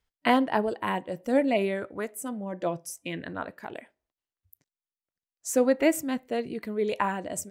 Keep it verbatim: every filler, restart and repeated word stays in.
And I will add a third layer with some more dots in another color. So with this method, you can really add as